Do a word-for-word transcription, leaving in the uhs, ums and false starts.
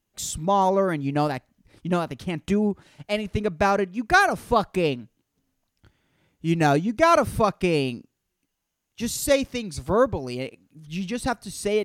smaller and you know that you know that they can't do anything about it, you gotta fucking, you know, you gotta fucking just say things verbally. You just have to say